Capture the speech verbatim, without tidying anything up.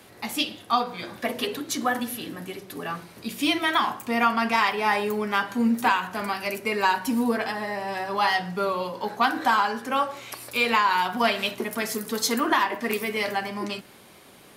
Eh sì, ovvio. Perché tu ci guardi i film addirittura? I film no, però magari hai una puntata magari della tivù eh, web o, o quant'altro e la vuoi mettere poi sul tuo cellulare per rivederla nei momenti